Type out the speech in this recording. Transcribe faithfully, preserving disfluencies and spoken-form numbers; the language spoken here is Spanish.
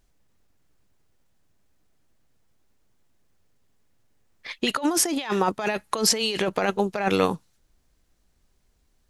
¿Y cómo se llama para conseguirlo, para comprarlo?